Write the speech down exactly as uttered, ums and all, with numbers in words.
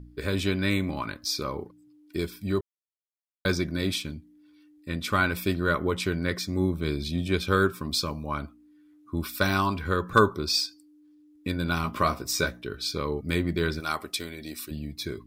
It has your name on it. So if you're resignation and trying to figure out what your next move is, you just heard from someone who found her purpose in the nonprofit sector. So maybe there's an opportunity for you too.